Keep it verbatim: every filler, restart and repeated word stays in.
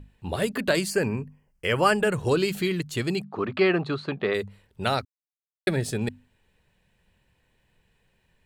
Mike Tyson Evander Holyfield చెవిని కొరికెయ్యడం చూస్తుంటే నాకు భయమేసింది.